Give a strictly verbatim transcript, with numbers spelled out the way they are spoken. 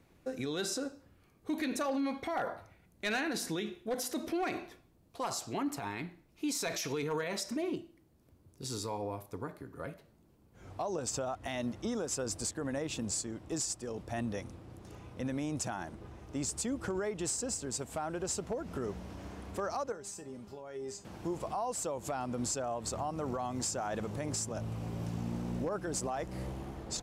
Elissa? Who can tell them apart? And honestly, what's the point? Plus, one time, he sexually harassed me. This is all off the record, right? Alyssa and Elissa's discrimination suit is still pending. In the meantime, these two courageous sisters have founded a support group for other city employees who've also found themselves on the wrong side of a pink slip. Workers like